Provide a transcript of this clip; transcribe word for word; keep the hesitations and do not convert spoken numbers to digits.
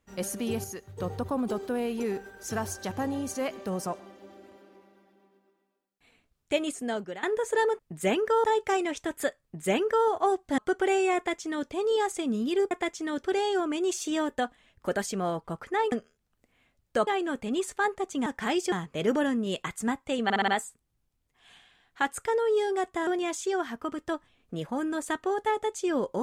エスビーエスドットコムドットエーユー スラスジャパニーズへどうぞ。テニスのグランドスラム全豪大会の一つ、全豪オープン。トッププレーヤーたちの手に汗握るたちのプレーを目にしようと、今年も国内と海外のテニスファンたちが会場メルボルンに集まっています。はつかの夕方に足を運ぶと、日本のサポーターたちを